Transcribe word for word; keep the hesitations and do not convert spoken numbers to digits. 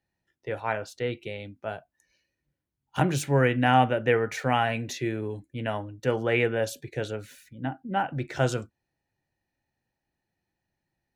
the Ohio State game. But I'm just worried now that they were trying to, you know, delay this because of not not because of